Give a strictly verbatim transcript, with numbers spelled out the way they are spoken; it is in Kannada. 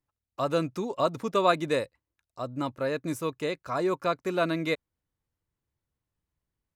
ಅದಂತೂ ಅದ್ಭುತವಾಗಿದೆ! ಅದ್ನ ಪ್ರಯತ್ನಿಸೋಕೆ ಕಾಯೋಕ್ಕಾಗ್ತಿಲ್ಲ ನಂಗೆ.